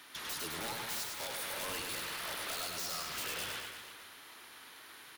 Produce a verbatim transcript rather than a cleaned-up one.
The Walls of Origin of Alan Sample.